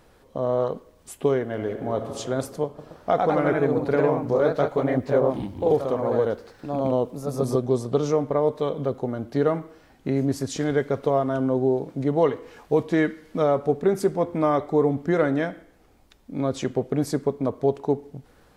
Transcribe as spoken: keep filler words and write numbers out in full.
a, стои нели моето членство. Ако на некој му треба борет, ако не им треба, повторно борет. Но за, за го задржувам правото да коментирам и ми се чини дека тоа најмногу ги боли. Оти по принципот на корумпирање, значи по принципот на подкуп,